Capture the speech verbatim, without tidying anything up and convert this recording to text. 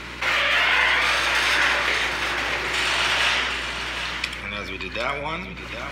And as we did that one, we did that